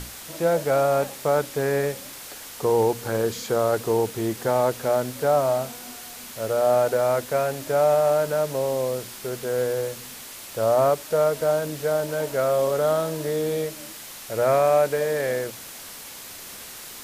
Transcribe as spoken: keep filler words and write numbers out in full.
Jagatpate Gopesha Gopika Kanta Radha Kanta Namostute Tapta Kanchana Gaurangi Radhe